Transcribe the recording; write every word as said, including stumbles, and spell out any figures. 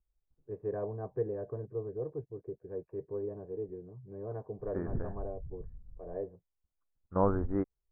Pues era una pelea con el profesor, pues porque pues ahí qué podían hacer ellos, ¿no? No iban a comprar Sí, una sí. cámara por, para eso. No, sí, sí.